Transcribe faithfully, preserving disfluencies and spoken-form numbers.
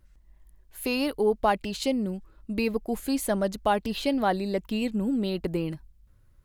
ਫੇਰ ਉਹ ਪਾਰਟੀਸ਼ਨ ਨੂੰ ਬੇਵਕੂਫੀ ਸਮਝ ਪਾਰਟੀਸ਼ਨ ਵਾਲੀ ਲਕੀਰ ਨੂੰ ਮੇਟ ਦੇਣ.